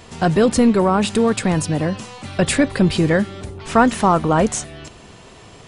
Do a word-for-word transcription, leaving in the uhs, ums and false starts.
a built-in garage door transmitter, a trip computer, front fog lights,